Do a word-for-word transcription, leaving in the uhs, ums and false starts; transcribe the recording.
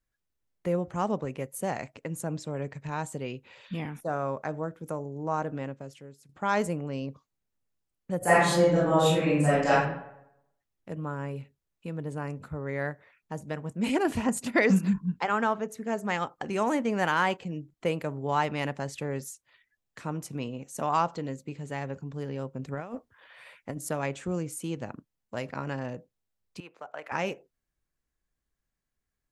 they will probably get sick in some sort of capacity. Yeah. So I've worked with a lot of manifestors. Surprisingly, that's actually the most readings I've done in my human design career has been with manifestors. I don't know if it's because my, the only thing that I can think of why manifestors come to me so often is because I have a completely open throat. And so I truly see them like on a deep, like I,